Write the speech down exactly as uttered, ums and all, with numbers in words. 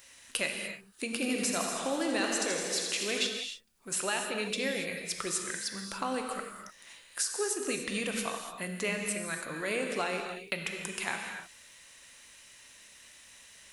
Ken, thinking himself wholly master of the situation, was laughing and jeering at his prisoners when Polychrome, exquisitely beautiful and dancing like a ray of light, entered the cavern.